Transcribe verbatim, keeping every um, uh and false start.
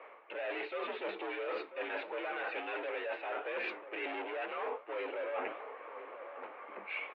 Realizó sus estudios en la Escuela Nacional de Bellas Artes Prilidiano Pueyrredón.